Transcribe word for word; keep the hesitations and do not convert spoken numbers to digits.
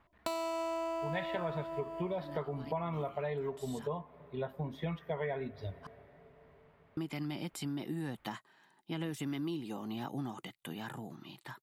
Conèixer les estructures que componen l'aparell locomotor i les funcions que realitzen. Miten me etsimme yötä ja löysimme miljoonia unohdettuja ruumiita.